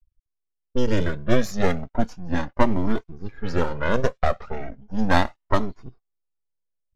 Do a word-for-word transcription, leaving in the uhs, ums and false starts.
Il est le deuxième quotidien tamoul diffusé en Inde après Dina Panthi.